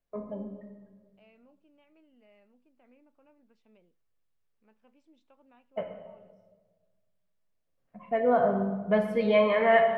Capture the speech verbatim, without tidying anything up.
شكراً. آه، ممكن نعمل آه، ممكن تعملي مكرونه بالبشاميل. ما تخافيش، مش هتاخد معاكي وقت خالص. حلوة قوي، بس يعني انا